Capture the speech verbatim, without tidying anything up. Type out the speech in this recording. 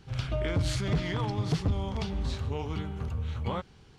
Если я уснуть, говорю,